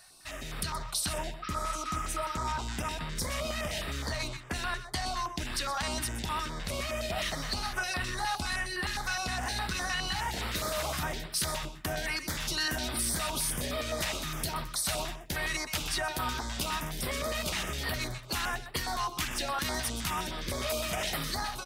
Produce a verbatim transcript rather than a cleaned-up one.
Talk so good, put your heart on it. Late night down, put your hands on it. Love it, love it, love it, love it, let go. Fight so dirty, but your love so still. Talk so pretty, put your heart on it. Late night down, put your hands on it. Love it.